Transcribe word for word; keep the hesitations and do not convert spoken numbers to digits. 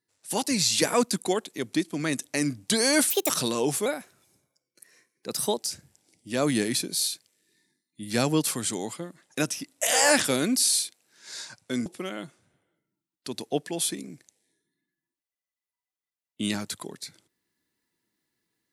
Wat is jouw tekort op dit moment? En durf je te geloven dat God, jouw Jezus, jou wilt verzorgen. En dat hij ergens een opener tot de oplossing in jouw tekort.